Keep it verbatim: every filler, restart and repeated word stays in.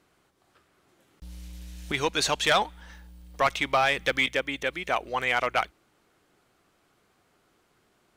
We hope this helps you out. Brought to you by w w w dot one a auto dot com.